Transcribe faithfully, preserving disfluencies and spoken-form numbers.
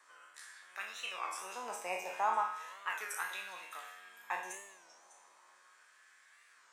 Панихиду он служил настоятель храма отец Андрей Новиков.